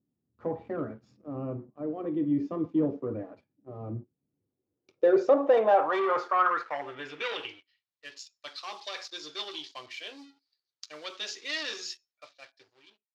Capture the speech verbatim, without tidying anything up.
coherence. Uh, I want to give you some feel for that. Um, there's something that radio astronomers call the visibility. It's a complex visibility function. And what this is, effectively,